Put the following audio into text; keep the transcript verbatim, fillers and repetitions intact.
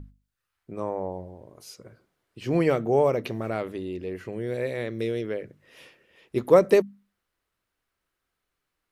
Nossa. Junho agora, que maravilha. Junho é meio inverno. E quanto tempo?